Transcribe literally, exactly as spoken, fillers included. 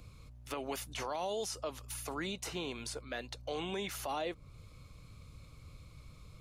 The withdrawals of three teams meant only five